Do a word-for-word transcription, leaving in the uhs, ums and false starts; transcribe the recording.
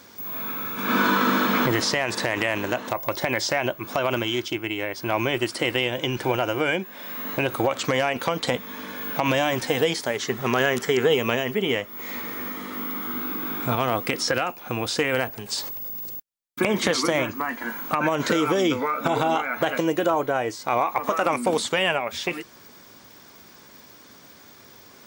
And the sound's turned down in the laptop. I'll turn the sound up and play one of my YouTube videos, and I'll move this T V into another room and I can watch my own content on my own T V station, on my own T V and my own video. Alright, I'll get set up and we'll see what happens. Interesting, I'm on T V, haha, back in the good old days. I, I put that on full screen and I was shit.